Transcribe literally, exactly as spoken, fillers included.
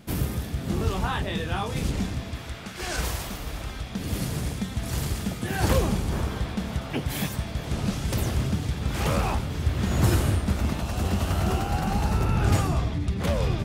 A little hot-headed, are we?